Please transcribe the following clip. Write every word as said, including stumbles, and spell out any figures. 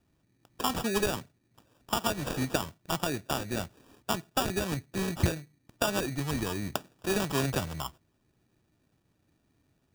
它出量，它开始起涨，它开始带量，那带量的支撑大家一定会犹豫，就像昨天讲的嘛，